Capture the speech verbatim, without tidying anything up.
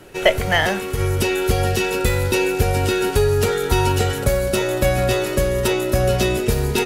thickener.